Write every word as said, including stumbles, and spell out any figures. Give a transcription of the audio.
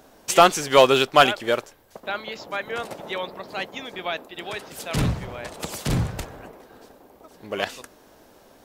Станции сбивал, даже это маленький верт. Там есть момент, где он просто один убивает, переводится и второй сбивает. Бля.